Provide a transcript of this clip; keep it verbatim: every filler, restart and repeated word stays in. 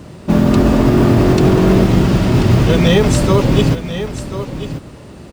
Wir nehmen es dort nicht, wir nehmen es dort nicht.